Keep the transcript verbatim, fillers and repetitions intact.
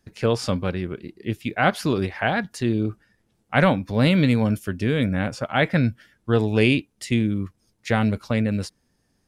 to kill somebody. But if you absolutely had to, I don't blame anyone for doing that. So I can relate to John McClane in this.